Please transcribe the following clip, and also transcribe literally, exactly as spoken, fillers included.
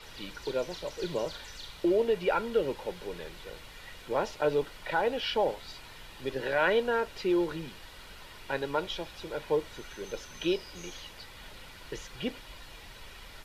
oder was auch immer, ohne die andere Komponente. Du hast also keine Chance, mit reiner Theorie eine Mannschaft zum Erfolg zu führen. Das geht nicht. Es gibt